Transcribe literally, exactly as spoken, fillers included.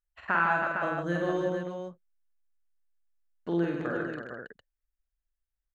have a little, little bluebird.